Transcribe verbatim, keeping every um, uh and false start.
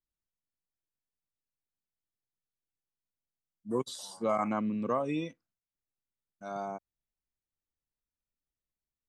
بص انا من رايي